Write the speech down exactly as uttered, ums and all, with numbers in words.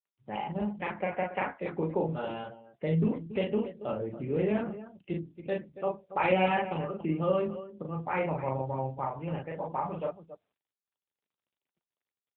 sẽ cắt cắt cắt cắt cái cuối cùng là cái nút cái nút ở dưới á, cái cái nó bay ra xong rồi nó xì hơi, xong nó bay vòng vòng vòng vòng như là cái bóng bóng ở trong